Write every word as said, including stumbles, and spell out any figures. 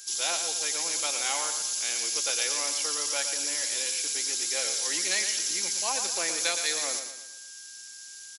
That will take only about an hour, and we put that aileron servo back in there, and it should be good to go. Or you can actually, you can fly the plane without the aileron